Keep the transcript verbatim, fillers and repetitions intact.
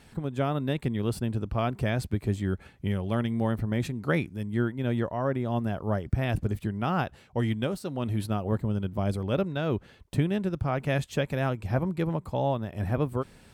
With John and Nick, and you're listening to the podcast because you're, you know, learning more information, great. Then you're, you know, you're already on that right path. But if you're not, or you know someone who's not working with an advisor, let them know. Tune into the podcast, check it out, have them give them a call, and, and have a ver-